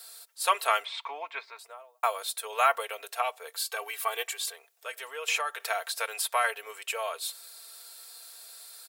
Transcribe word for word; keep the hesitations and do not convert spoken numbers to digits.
Sometimes school just does not allow us to elaborate on the topics that we find interesting, like the real shark attacks that inspired the movie Jaws.